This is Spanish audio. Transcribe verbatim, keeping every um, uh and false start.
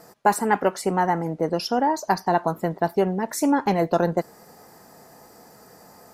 Pasan aproximadamente dos horas hasta la concentración máxima en el torrente.